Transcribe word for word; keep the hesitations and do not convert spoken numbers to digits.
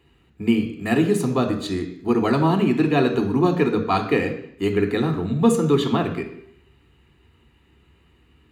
நீ நிறைய சம்பாதிச்சு ஒரு வளமான எதிர்காலத்தை உருவாக்குறத பார்க்க எங்களுக்கெல்லாம் ரொம்ப சந்தோஷமா இருக்கு.